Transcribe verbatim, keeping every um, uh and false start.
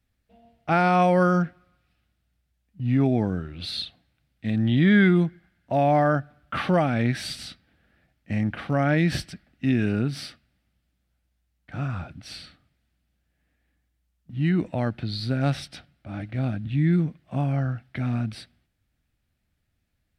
our, yours. And you are Christ's, and Christ is God's. You are possessed by God. You are God's